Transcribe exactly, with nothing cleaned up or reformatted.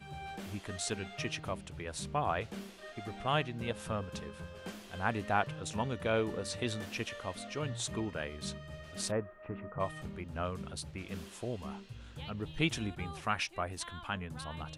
He considered Chichikov to be a spy. He replied in the affirmative, and added that as long ago as his and Chichikov's joint school days, the said Chichikov had been known as the Informer, and repeatedly been thrashed by his companions on that